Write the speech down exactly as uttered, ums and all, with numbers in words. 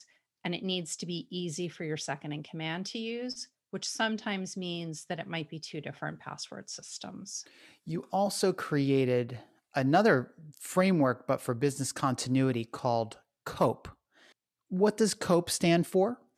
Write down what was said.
and it needs to be easy for your second in command to use, which sometimes means that it might be two different password systems. You also created another framework, but for business continuity, called COPE. What does COPE stand for?